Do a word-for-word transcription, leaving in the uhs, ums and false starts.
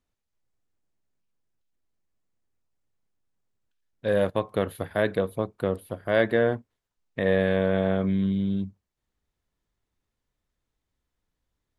آه، أفكر في حاجة أفكر في حاجة. آم،